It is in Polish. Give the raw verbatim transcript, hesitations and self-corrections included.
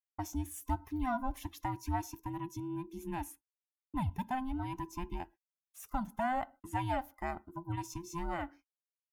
właśnie stopniowo przekształciła się w ten rodzinny biznes. No i pytanie moje do ciebie, skąd ta zajawka w ogóle się wzięła?